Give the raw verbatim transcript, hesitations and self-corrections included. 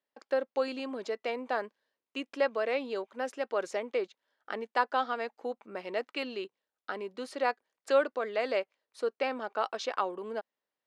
तर पयलीं म्हजे तँतान तितले बरे येवंक नासले पर्संटेज आनी ताका हांवें खूब मेहनत केल्ली आनी दुसऱ्याक चड पडलेले सो तें म्हाका अशें आवडूंक ना.